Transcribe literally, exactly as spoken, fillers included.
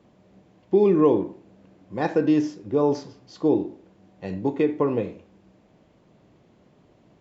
Poole Road, Methodist Girls' School and Bukit Purmei